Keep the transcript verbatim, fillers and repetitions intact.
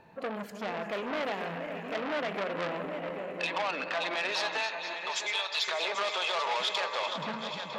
Τον Αυτιά. Καλημέρα. Καλημέρα, Γιώργο. Λοιπόν, καλημερίζετε το φίλο της Καλύβρο, τον Γιώργο. Σκέτο.